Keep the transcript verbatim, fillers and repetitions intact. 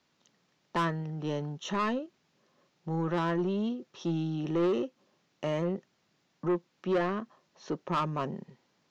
Tan Lian Chye, Murali Pillai and Rubiah Suparman.